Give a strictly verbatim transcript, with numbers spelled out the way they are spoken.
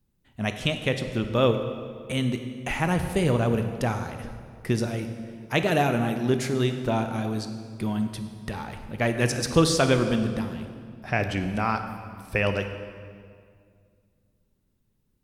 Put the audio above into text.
And I can't catch up to the boat. And had I failed, I would have died. Because I, I got out and I literally thought I was going to die. Like I, that's as close as I've ever been to dying. Had you not failed at